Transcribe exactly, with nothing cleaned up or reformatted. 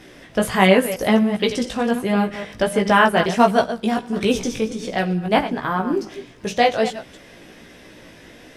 Das heißt, ähm, richtig toll, dass ihr, dass ihr da seid. Ich hoffe, ihr habt einen richtig, richtig ähm, netten Abend. Bestellt euch